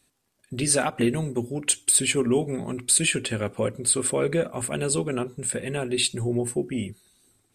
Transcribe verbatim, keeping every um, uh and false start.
Diese Ablehnung beruht Psychologen und Psychotherapeuten zufolge auf einer sogenannten verinnerlichten Homophobie.